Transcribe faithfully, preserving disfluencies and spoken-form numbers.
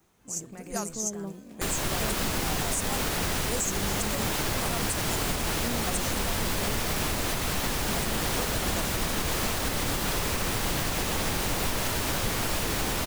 Mondjuk megemlítsem.